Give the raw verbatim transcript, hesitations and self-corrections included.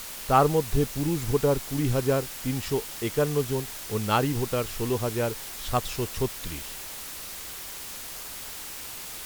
তার মধ্যে পুরুষ ভোটার কুড়ি হাজার তিনশো একান্ন জন ও নারী ভোটার ষোল হাজার সাতশো ছত্রিশ